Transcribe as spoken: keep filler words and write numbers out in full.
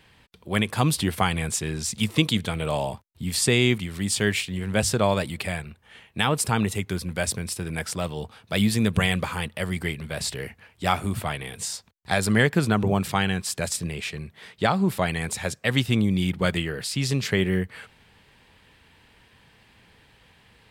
When it comes to your finances, you think you've done it all. You've saved, you've researched, and you've invested all that you can. Now it's time to take those investments to the next level by using the brand behind every great investor, Yahoo Finance. As America's number one finance destination, Yahoo Finance has everything you need, whether you're a seasoned trader,